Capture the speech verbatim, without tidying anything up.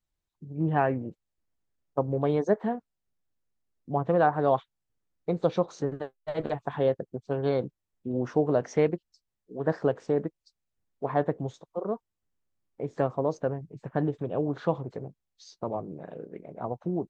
ليها عيوب. طب مميزاتها معتمدة على حاجة واحدة. انت شخص ناجح في حياتك وشغال، وشغلك ثابت، ودخلك ثابت، وحياتك مستقرة، انت خلاص تمام، انت خلف من اول شهر كمان. بس طبعا آه، يعني على طول